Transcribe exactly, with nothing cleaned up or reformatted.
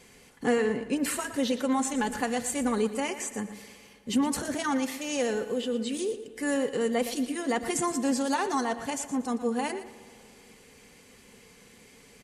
Euh, une fois que j'ai commencé ma traversée dans les textes, je montrerai en effet euh, aujourd'hui que euh, la figure, la présence de Zola dans la presse contemporaine